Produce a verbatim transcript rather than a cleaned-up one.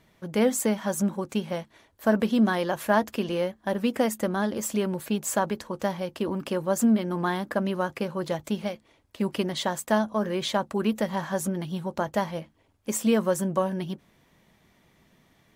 देर से हज़म होती है। फरबही माइल अफराद के लिए अरवी का इस्तेमाल इसलिए मुफीद साबित होता है कि उनके वज़न में नुमायाँ कमी वाक़ हो जाती है, क्योंकि नशास्ता और रेशा पूरी तरह हज़म नहीं हो पाता है, इसलिए वज़न बढ़ नहीं